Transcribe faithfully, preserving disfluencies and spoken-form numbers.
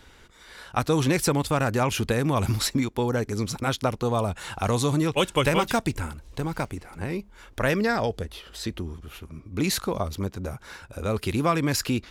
A to už nechcem otvárať ďalšiu tému, ale musím ju povedať, keď som sa naštartoval a rozohnil. Poď, poď, téma poď. kapitán. Téma kapitán, hej? Pre mňa, opäť si tu blízko a sme teda veľkí rivali mestskí,